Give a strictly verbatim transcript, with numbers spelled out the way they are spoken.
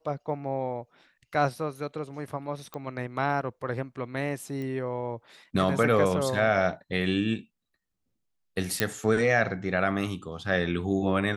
como casos de otros muy famosos como Neymar o por ejemplo Messi o en No, ese pero, o caso, sea, él, él se fue a retirar a México, o sea, él jugó en el